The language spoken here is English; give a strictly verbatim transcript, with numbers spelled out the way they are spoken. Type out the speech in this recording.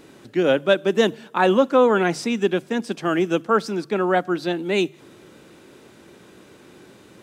good. But, but then I look over and I see the defense attorney, the person that's going to represent me.